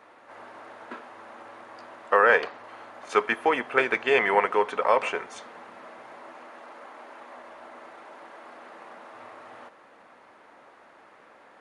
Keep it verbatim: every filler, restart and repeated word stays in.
Alright, so before you play the game, you want to go to the options.